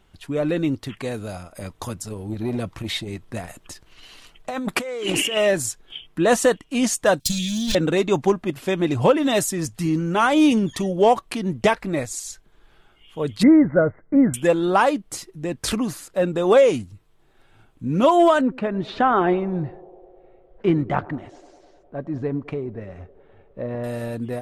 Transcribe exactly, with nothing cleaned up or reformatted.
We are learning together, uh, Khodzo. We really appreciate that. M K says, blessed Easter to you and Radio Pulpit family. Holiness is denying to walk in darkness. For Jesus is the light, the truth, and the way. No one can shine in darkness. That is M K there. And uh,